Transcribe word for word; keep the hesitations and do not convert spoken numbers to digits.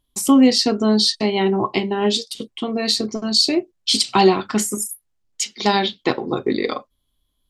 asıl yaşadığın şey, yani o enerji tuttuğunda yaşadığın şey hiç alakasız tipler de olabiliyor.